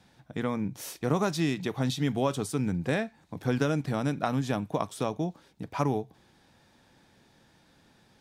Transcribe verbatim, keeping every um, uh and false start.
이런 여러 가지 이제 관심이 모아졌었는데 뭐 별다른 대화는 나누지 않고 악수하고 바로